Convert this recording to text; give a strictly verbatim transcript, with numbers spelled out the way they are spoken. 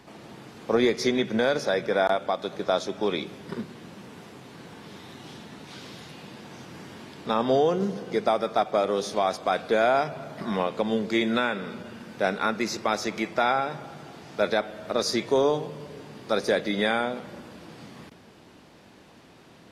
Proyeksi ini benar, saya kira patut kita syukuri. Namun, kita tetap harus waspada kemungkinan dan antisipasi kita terhadap resiko terjadinya